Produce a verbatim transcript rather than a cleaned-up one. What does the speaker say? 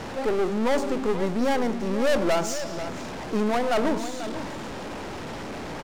que los gnósticos vivían en tinieblas y no en la luz.